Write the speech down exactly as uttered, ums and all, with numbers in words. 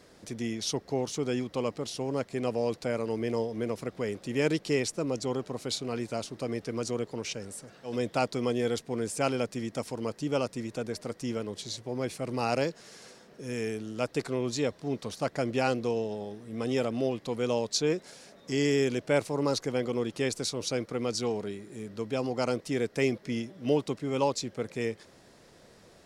di soccorso ed aiuto alla persona che una volta erano meno, meno frequenti. Vi è richiesta maggiore professionalità, assolutamente maggiore conoscenza. È aumentato in maniera esponenziale l'attività formativa e l'attività addestrativa, non ci si può mai fermare. Eh, la tecnologia appunto sta cambiando in maniera molto veloce e le performance che vengono richieste sono sempre maggiori. E dobbiamo garantire tempi molto più veloci perché